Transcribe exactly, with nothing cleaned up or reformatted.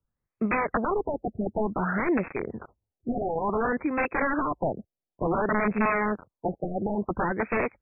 But what about the people behind the scenes? You know, the ones who make it all happen. The loading engineers, the sideline photographers,